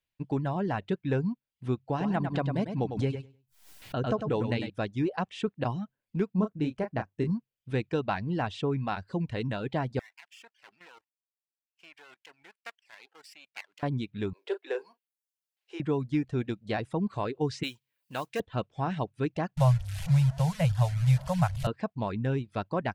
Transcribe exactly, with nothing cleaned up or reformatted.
của nó là rất lớn, vượt quá năm trăm mét một giây. Ở tốc độ này và dưới áp suất đó, nước mất đi các đặc tính, về cơ bản là sôi mà không thể nở ra do áp suất khổng lồ. Hydro trong nước tách khỏi oxy tạo ra nhiệt lượng rất lớn. Hydro dư thừa được giải phóng khỏi oxy, nó kết hợp hóa học với carbon. Nguyên tố này hầu như có mặt ở khắp mọi nơi và có đặc